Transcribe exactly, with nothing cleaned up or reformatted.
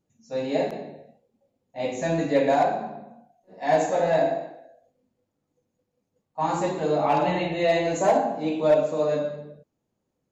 So here X and Z are, as per a concept, alternating angles are equal, so that